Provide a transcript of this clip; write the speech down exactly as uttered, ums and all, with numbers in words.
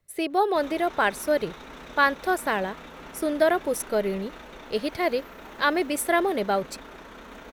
ଶିବମନ୍ଦିର ପାର୍ଶ୍ଵରେ ପାନ୍ଥଶାଳା, ସୁନ୍ଦର ପୁଷ୍କରିଣୀ, ଏହିଠାରେ ଆମେ ବିଶ୍ରାମ ନେବା ଉଚିତ ।